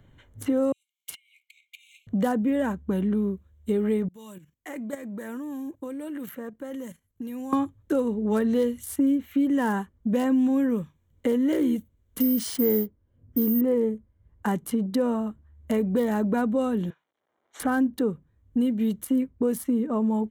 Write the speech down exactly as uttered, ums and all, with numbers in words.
tí ó dábìrà pẹ̀lú eré bọ́ọ̀lù. Ẹgbẹẹgbẹ̀rún olólùfẹ́ Pelé ni wọ́n tó wọlé sí Villa Belmiro, eléyìí tíí ṣe ilé àtijọ́ ẹgbẹ́ agbábọ́ọ̀lù Santos, níbi tí pósí ọmọ